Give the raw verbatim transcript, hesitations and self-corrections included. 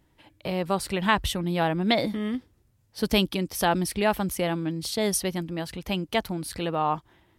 eh, vad skulle den här personen göra med mig? Mm. Så tänker jag inte så här, men skulle jag fantisera om en tjej så vet jag inte om jag skulle tänka att hon skulle vara